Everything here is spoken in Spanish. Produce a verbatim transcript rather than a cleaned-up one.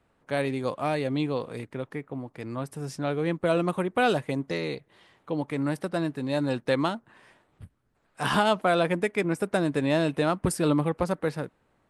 cara y digo, ay, amigo, eh, creo que como que no estás haciendo algo bien, pero a lo mejor y para la gente como que no está tan entendida en el tema, ajá, para la gente que no está tan entendida en el tema, pues a lo mejor pasa